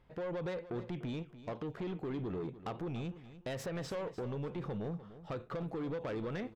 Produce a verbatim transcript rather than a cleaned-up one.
এপৰ বাবে OTP autofill কৰিবলৈ আপুনি এছএমএছৰ অনুমতিসমূহ সক্ষম কৰিব পাৰিবনে